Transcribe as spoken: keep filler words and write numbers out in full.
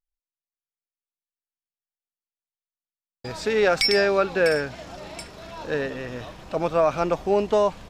Sí, así es, igual de, eh, estamos trabajando juntos.